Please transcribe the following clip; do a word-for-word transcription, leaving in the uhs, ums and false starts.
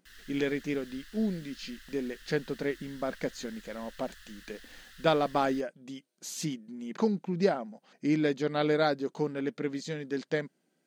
il ritiro di undici delle centotré imbarcazioni che erano partite dalla baia di Sydney. Concludiamo il giornale radio con le previsioni del tempo